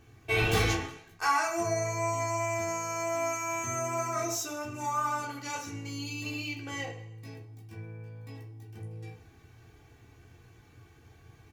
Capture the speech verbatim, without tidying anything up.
I want someone who doesn't need me.